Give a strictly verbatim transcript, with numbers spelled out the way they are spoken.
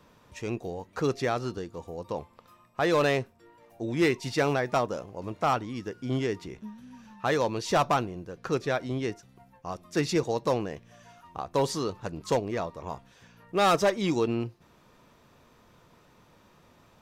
全国客家日的一个活动。还有呢，五月即将来到的我们大里邑的音乐节，还有我们下半年的客家音乐啊，这些活动呢，啊都是很重要的哈。那在艺文